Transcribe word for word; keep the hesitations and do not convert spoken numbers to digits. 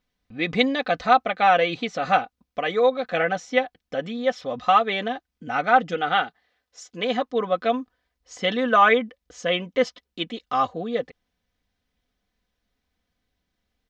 विभिन्नकथाप्रकारैः सह प्रयोगकरणस्य तदीयस्वभावेन नागार्जुनः स्नेहपूर्वकं सेल्युलोयिड् सैंटिस्ट् इति आहूयते।